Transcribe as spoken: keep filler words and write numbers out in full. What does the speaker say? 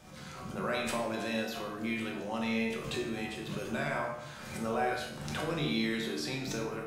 The rainfall events were usually one inch or two inches, but now, in the last twenty years, it seems that